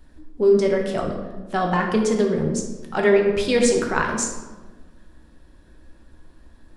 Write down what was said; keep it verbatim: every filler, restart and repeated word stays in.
wounded or killed, fell back into the rooms, uttering piercing cries.